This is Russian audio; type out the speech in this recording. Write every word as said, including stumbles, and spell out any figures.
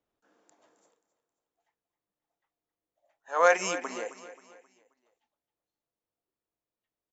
Говори, блядь.